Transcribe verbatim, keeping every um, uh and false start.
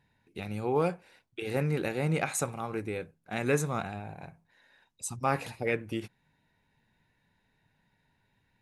يعني هو بيغني الاغاني احسن من عمرو دياب. انا لازم أ- اسمعك الحاجات دي.